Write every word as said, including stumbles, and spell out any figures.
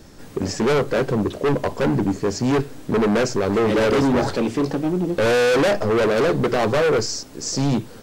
والاستجابه بتاعتهم بتكون اقل بكثير من الناس اللي عندهم فيروس. مختلفين تماما؟ آه لا، هو العلاج بتاع فيروس سي